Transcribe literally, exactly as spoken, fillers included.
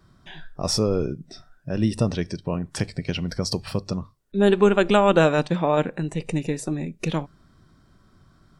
Alltså, jag litar inte riktigt på en tekniker som inte kan stå på fötterna. Men du borde vara glad över att vi har en tekniker som är grav.